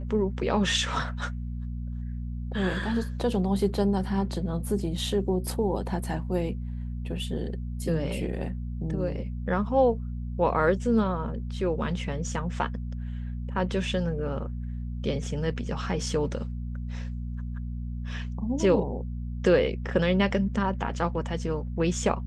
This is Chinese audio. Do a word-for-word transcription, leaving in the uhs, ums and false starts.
不如不要说。对，但是这种东西真的他只能自己试过错，他才会就是警觉。对，嗯、对，然后我儿子呢就完全相反，他就是那个典型的比较害羞的，哦、就对，可能人家跟他打招呼他就微笑。